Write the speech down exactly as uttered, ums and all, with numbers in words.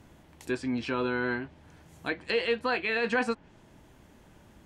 dissing each other. Like, it, it's like, it addresses